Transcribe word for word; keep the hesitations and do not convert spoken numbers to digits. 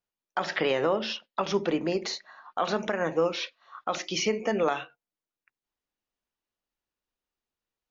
Els creadors, els oprimits, els emprenedors, els qui senten la